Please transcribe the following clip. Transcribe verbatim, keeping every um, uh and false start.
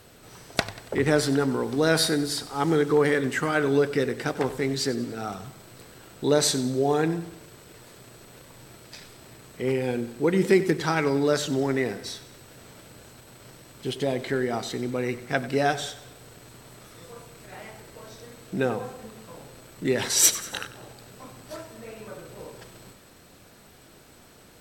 It has a number of lessons. I'm going to go ahead and try to look at a couple of things in uh, lesson one. And what do you think the title of lesson one is? Just out of curiosity. Anybody have a guess? Can I ask a question? No. Yes. What's the name of the book?